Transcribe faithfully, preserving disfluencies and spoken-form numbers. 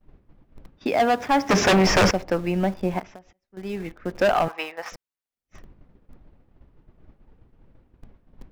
He advertised the services of the women he had successfully recruited on various